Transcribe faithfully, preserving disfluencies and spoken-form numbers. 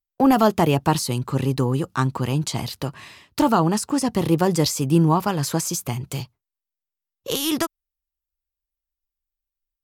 Una volta riapparso in corridoio, ancora incerto, trovò una scusa per rivolgersi di nuovo alla sua assistente. Il do-